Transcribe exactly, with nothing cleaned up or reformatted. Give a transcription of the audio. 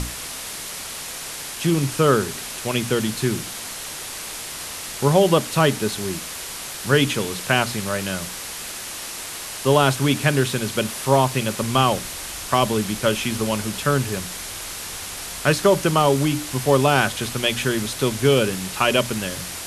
June third, twenty thirty-two. We're holed up tight this week. Rachel is passing right now. The last week, Henderson has been frothing at the mouth, probably because she's the one who turned him. I scoped him out a week before last just to make sure he was still good and tied up in there.